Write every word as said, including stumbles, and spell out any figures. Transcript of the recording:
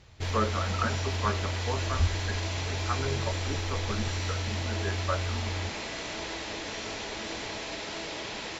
Es sollte ein einflussreicher Vorschlag für technisches Handeln auf höchster politischer Ebene weltweit ermöglichen.